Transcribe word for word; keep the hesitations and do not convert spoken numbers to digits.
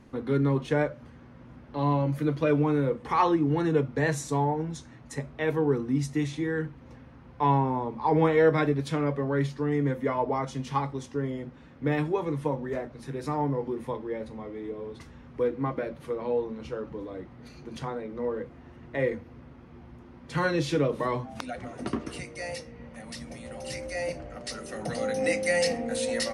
a good note check. Um, finna play one of the, probably one of the best songs to ever release this year. Um, I want everybody to turn up and rate stream if y'all watching Chocolate Stream. Man, whoever the fuck reacting to this, I don't know who the fuck reacts to my videos. But my bad for the hole in the shirt, but like, been trying to ignore it. Hey, turn this shit up, bro. You like my kick game? And when you mean you don't kick game, I put it from road to Nick game.